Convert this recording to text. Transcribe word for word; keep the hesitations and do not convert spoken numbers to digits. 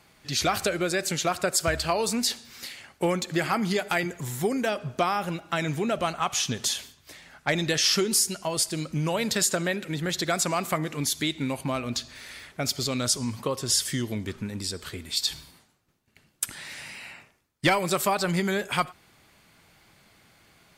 Die Schlachterübersetzung, Schlachter zweitausend. Und wir haben hier einen wunderbaren, einen wunderbaren Abschnitt. Einen der schönsten aus dem Neuen Testament. Und ich möchte ganz am Anfang mit uns beten nochmal und ganz besonders um Gottes Führung bitten in dieser Predigt. Ja, unser Vater im Himmel, hab